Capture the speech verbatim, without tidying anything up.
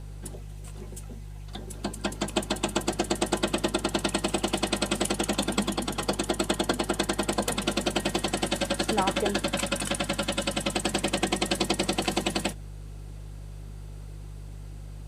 Slapen.